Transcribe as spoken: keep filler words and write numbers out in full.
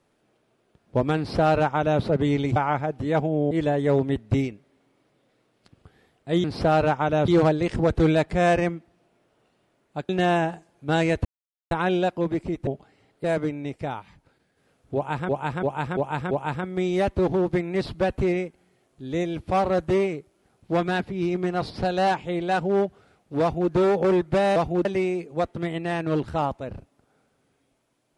ومن سار على سبيله هديه إلى يوم الدين. أي من سار على أيها الإخوة الأكارم، أكلنا ما يتعلق بكتاب النكاح وأهم وأهم وأهم وأهم وأهميته بالنسبة للفرد وما فيه من الصلاح له وهدوء البال واطمئنان الخاطر.